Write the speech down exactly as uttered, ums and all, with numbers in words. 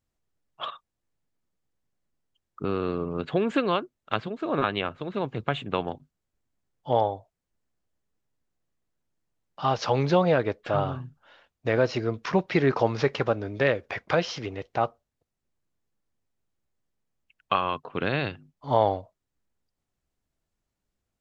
그, 송승헌? 아, 송승헌 아니야. 송승헌 백팔십 넘어. 어, 아, 정정해야겠다. 아, 내가 지금 프로필을 검색해봤는데 백팔십이네, 딱. 아, 그래? 어,